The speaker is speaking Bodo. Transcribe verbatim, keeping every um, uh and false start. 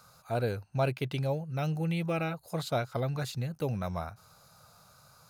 आरो मार्केटिंआव नांगौनि बारा खरसा खालामगासिनो दं नामा?